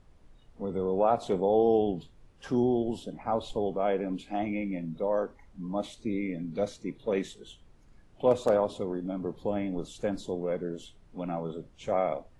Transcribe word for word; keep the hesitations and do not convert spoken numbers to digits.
where there were lots of old tools and household items hanging in dark, musty, and dusty places. Plus, I also remember playing with stencil letters when I was a child.